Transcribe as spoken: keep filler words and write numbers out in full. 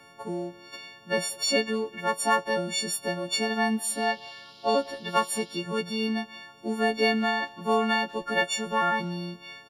Ve středu dvacátého šestého července od dvaceti hodin uvedeme volné pokračování